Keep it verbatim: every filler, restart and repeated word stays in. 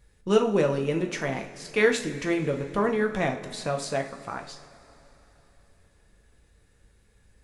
Little Willie in the track scarcely dreamed of a thornier path of self-sacrifice.